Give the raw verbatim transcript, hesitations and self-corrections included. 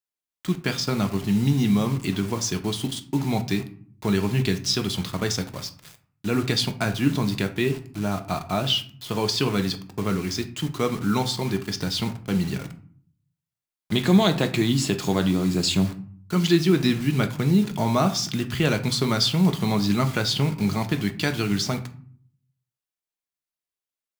Toute personne a un revenu minimum et de voir ses ressources augmenter quand les revenus qu'elle tire de son travail s'accroissent. L'allocation adulte handicapé, l'A A H, sera aussi revalorisée tout comme l'ensemble des prestations familiales. Mais comment est accueillie cette revalorisation ? Comme je l'ai dit au début de ma chronique, en mars, les prix à la consommation, autrement dit l'inflation, ont grimpé de quatre virgule cinq pour cent.